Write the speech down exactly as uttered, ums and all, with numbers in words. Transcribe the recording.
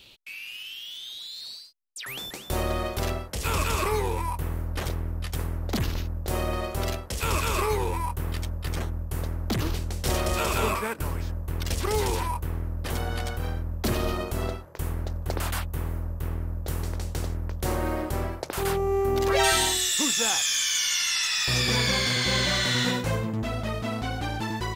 That noise. Who's that?